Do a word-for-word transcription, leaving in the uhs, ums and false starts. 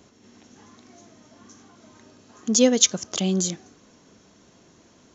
девочка в тренде